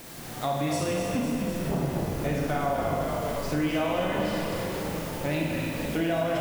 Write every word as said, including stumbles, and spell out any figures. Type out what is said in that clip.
Obviously, it's about three dollars. I think three dollars